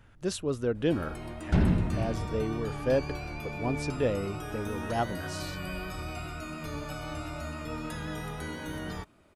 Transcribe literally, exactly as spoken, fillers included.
This was their dinner, and as they were fed but once a day, they were ravenous.